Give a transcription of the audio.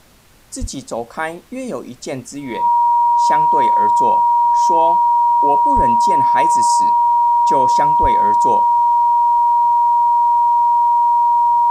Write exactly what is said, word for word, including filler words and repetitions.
自己走开，约有一箭之远，相对而坐，说：“我不忍见孩子死。”就相对而坐。